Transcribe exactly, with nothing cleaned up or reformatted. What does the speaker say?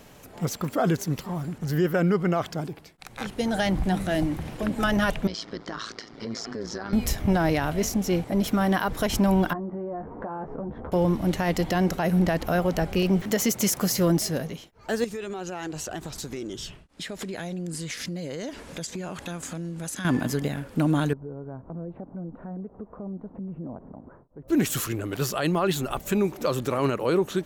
Das kommt für alle zum Tragen. Also wir werden nur benachteiligt. Ich bin Rentnerin und man hat mich bedacht. Insgesamt, naja, wissen Sie, wenn ich meine Abrechnungen ansehe, Gas und Strom und halte dann dreihundert Euro dagegen, das ist diskussionswürdig. Also ich würde mal sagen, das ist einfach zu wenig. Ich hoffe, die einigen sich schnell, dass wir auch davon was haben, also der normale Bürger. Aber ich habe nur einen Teil mitbekommen, das finde ich in Ordnung. Ich bin nicht zufrieden damit. Das ist einmalig, so eine Abfindung, also dreihundert Euro